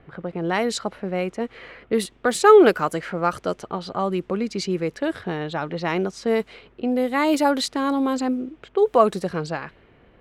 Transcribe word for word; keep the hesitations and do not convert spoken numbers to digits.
gebrek aan leiderschap verweten. Dus persoonlijk had ik verwacht dat als al die politici weer terug uh, zouden zijn, dat ze in de rij zouden staan om aan zijn stoelpoten te gaan zagen.